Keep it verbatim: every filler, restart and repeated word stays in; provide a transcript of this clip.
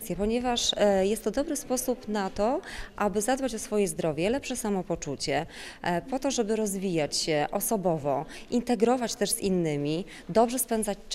Ponieważ jest to dobry sposób na to, aby zadbać o swoje zdrowie, lepsze samopoczucie, po to, żeby rozwijać się osobowo, integrować też z innymi, dobrze spędzać czas.